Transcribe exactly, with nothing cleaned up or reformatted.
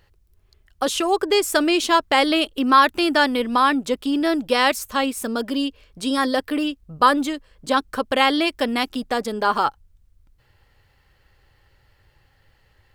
अशोक दे समें शा पैह्‌लें, इमारतें दा निर्माण यकीनन गैर स्थाई समग्गरी जि'यां लकड़ी, बंझ जां खप्परैलें कन्नै कीता जंदा हा।